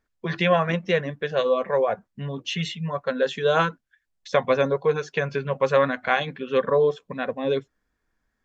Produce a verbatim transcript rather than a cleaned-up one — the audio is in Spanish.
Últimamente han empezado a robar muchísimo acá en la ciudad. Están pasando cosas que antes no pasaban acá, incluso robos con armas de fuego.